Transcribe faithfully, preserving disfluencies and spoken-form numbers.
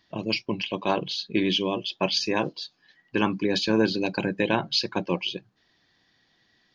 a dos punts locals i visuals parcials de l'ampliació des de la carretera C catorze.